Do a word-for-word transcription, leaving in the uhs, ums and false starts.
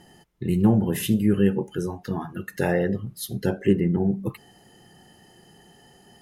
Les nombres figurés représentant un octaèdre sont appelés des nombres octaédres.